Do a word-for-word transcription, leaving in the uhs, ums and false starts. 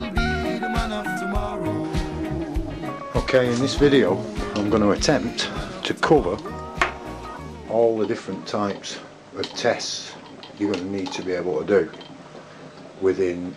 Okay, in this video I'm going to attempt to cover all the different types of tests you're going to need to be able to do within